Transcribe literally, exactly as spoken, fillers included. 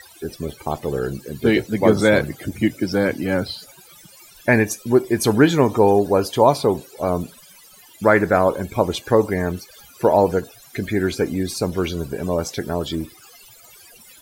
its most popular. And, and the the Gazette, the Compute Gazette, yes. And its its original goal was to also um, write about and publish programs for all the computers that use some version of the M L S technology